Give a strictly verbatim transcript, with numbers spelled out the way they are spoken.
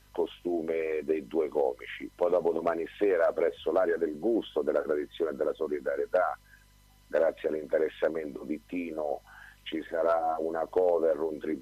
costume dei due comici. Poi dopo domani sera, presso l'Aria del Gusto, della tradizione e della solidarietà, grazie all'interessamento di Tino, ci sarà una cover, un